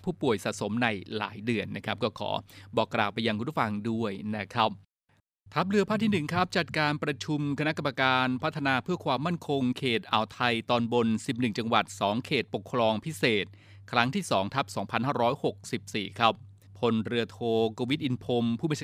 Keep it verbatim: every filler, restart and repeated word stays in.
ผู้ป่วยสะสมในหลายเดือนนะครับก็ขอบอกกล่าวไปยังคุณผู้ฟังด้วยนะครับทัพเรือภาคที่หนึ่งครับจัดการประชุมคณะกรรมการพัฒนาเพื่อความมั่นคงเขตอ่าวไทยตอนบนสิบเอ็ดจังหวัดสองเขตปกครองพิเศษครั้งที่สองทับสองพันห้าร้อยหกสิบสี่ครับพลเรือโทกวิทย์อินพรหมผู้บัญช